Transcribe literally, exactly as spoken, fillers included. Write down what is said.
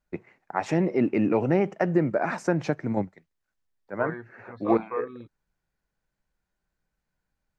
عشان ال- الاغنيه تقدم باحسن شكل ممكن. تمام. طيب كنت و... أسألك سؤال.